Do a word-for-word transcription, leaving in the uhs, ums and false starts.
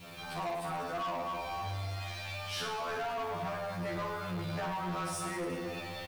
تا فردا شاید هم نگاه نهان بسته